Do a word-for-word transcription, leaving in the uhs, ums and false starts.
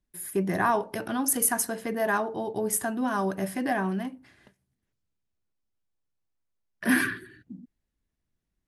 federal, eu eu não sei se a sua é federal ou, ou estadual. É federal, né?